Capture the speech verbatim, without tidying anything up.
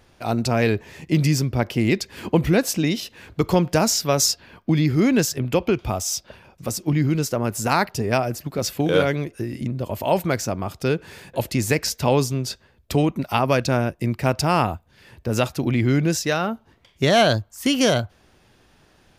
Anteil in diesem Paket. Und plötzlich bekommt das, was Uli Hoeneß im Doppelpass, was Uli Hoeneß damals sagte, ja, als Lukas Vogelsang ja. ihn darauf aufmerksam machte, auf die sechstausend toten Arbeiter in Katar. Da sagte Uli Hoeneß ja, ja, sicher.